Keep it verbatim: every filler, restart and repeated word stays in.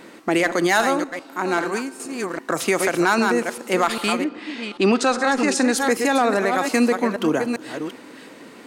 María Coñado, Ana Ruiz, Rocío Fernández, Eva Gil y muchas gracias en especial a la Delegación de Cultura.